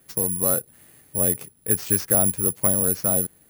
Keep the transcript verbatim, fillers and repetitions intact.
but like it's just gotten to the point where it's not even